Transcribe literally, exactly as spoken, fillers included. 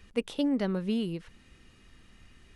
The Kingdom of Eve.